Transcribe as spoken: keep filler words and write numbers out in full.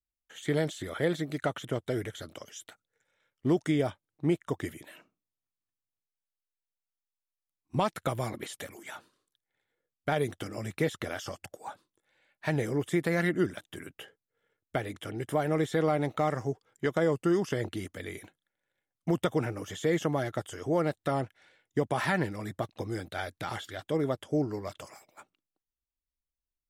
Silensio Helsinki kaksituhattayhdeksäntoista. Lukija Mikko Kivinen. Matkavalmisteluja. Paddington oli keskellä sotkua. Hän ei ollut siitä järin yllättynyt. Paddington nyt vain oli sellainen karhu, joka joutui usein kiipeliin. Mutta kun hän nousi seisomaan ja katsoi huonettaan, jopa hänen oli pakko myöntää, että asiat olivat hullulla tolalla.